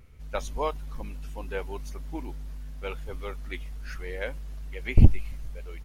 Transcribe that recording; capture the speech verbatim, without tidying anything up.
Das Wort kommt von der Wurzel "puru", welche wörtlich „schwer, gewichtig“ bedeutet.